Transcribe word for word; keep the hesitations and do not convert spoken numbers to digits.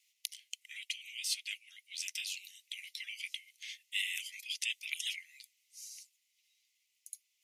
Le tournoi se déroule aux États-Unis dans le Colorado et est remporté par l'Irlande.